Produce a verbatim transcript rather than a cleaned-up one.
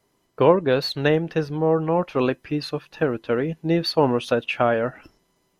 Gorges named his more northerly piece of territory New Somersetshire.